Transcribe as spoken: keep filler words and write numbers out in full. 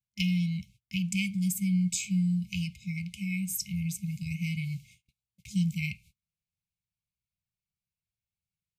And I did listen to a podcast, and I'm just going to go ahead and plug that